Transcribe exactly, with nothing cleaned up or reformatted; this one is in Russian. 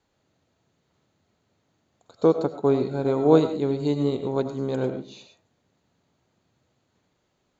кто такой горевой евгений владимирович?